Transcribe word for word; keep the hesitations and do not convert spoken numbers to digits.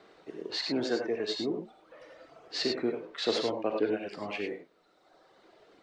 Ce qui nous intéresse, nous, c'est que, que ce soit un partenaire étranger